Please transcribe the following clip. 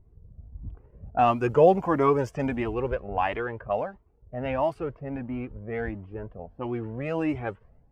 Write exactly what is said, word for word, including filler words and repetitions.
Um, the golden Cordovans tend to be a little bit lighter in color, and they also tend to be very gentle. So we really have